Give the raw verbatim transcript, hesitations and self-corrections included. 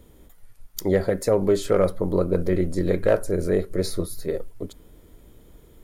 Я хотел бы еще раз поблагодарить делегации за их присутствие.